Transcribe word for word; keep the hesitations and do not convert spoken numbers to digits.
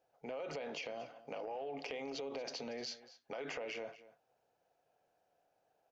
No adventure, no old kings or destinies, no treasure.